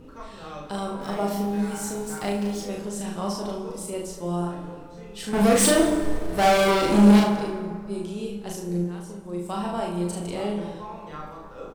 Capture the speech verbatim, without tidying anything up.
Ähm, aber für mich sonst eigentlich meine größte Herausforderung bis jetzt war Schulwechsel, weil ich habe im B G, also im Gymnasium, wo ich vorher war, in J Z L,